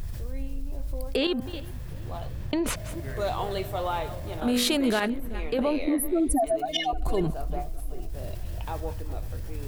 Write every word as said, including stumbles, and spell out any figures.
three or four times. Like, but only for like, you know, machine gun এবং পিস্তল চালানো সক্ষম I woke him up for food.